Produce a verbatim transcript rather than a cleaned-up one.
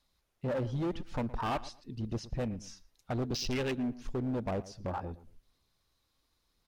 Er erhielt vom Papst die Dispens, alle bisherigen Pfründe beizubehalten.